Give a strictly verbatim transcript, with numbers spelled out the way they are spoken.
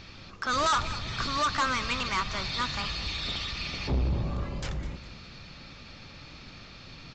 Cause look, cause look on my mini map, there's nothing.